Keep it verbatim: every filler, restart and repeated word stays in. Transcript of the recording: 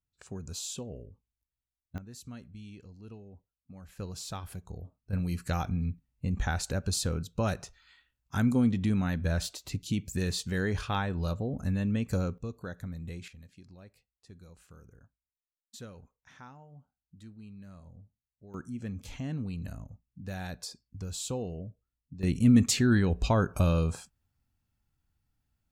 for the soul. Now, this might be a little more philosophical than we've gotten in past episodes, but I'm going to do my best to keep this very high level and then make a book recommendation if you'd like to go further. So, how do we know, or even can we know, that the soul, the immaterial part of